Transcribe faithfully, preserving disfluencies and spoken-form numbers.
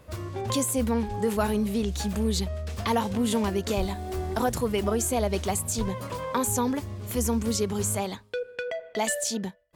Que c'est bon de voir une ville qui bouge. Alors bougeons avec elle. Retrouvez Bruxelles avec la S T I B. Ensemble, faisons bouger Bruxelles. La S T I B.